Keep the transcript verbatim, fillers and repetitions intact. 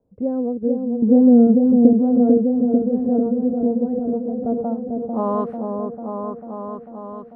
Viens avoir de nouvelles, si tu veux faire un peu pour moi et pour mon papa. Off, off, off, off, off.